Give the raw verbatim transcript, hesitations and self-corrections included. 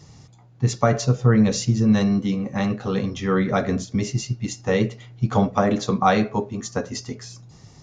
Despite suffering a season-ending ankle injury against Mississippi State, he compiled some eye-popping statistics.